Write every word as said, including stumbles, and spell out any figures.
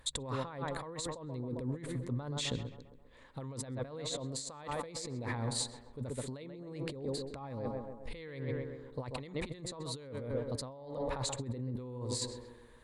to a height corresponding with the roof of the mansion, and was embellished on the side facing the house with a flamingly gilt dial, peering like an impudent observer at all that passed within doors.